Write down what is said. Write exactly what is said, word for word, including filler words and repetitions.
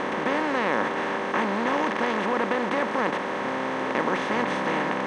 Been there. I know things would have been different. Ever since then,